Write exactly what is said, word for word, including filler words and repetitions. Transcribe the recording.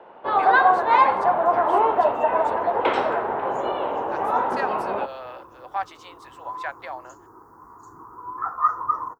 这样子的呃花旗基金指数往下掉呢？